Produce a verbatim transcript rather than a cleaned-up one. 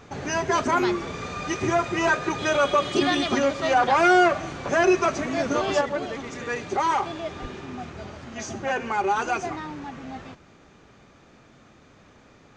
Ethiopia टुकेर दक्षिण Ethiopia भयो फेरि दक्षिण इथियोपिया पनि देखिँदै छ स्पेनमा राजा छ।